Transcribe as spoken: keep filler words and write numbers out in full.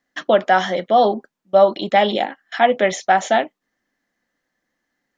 Las portadas de Vogue, Vogue Italia, Harper's Bazaar.